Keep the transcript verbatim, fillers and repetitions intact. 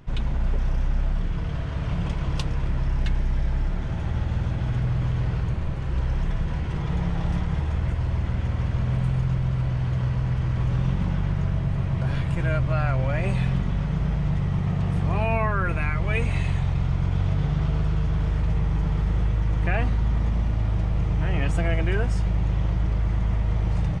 Back it up that way. Or that way. Okay. Hey, you guys think I can do this?